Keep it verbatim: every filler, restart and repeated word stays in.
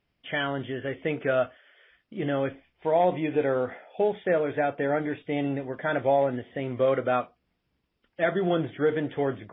challenges. I think, uh, you know, if for all of you that are wholesalers out there, understanding that we're kind of all in the same boat about everyone's driven towards